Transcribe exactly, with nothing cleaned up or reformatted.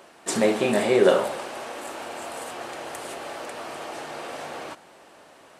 It's making a halo.